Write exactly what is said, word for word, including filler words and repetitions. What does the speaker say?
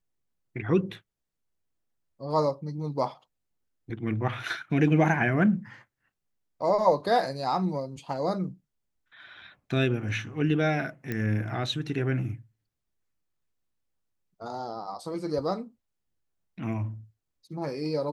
الحوت. غلط، نجم البحر. نجم البحر هو نجم البحر حيوان؟ اه كائن يا عم، مش حيوان. طيب يا باشا قول لي بقى، آه عاصمة اليابان ايه؟ آه عاصمة اليابان. اه. اسمها ايه يا رب؟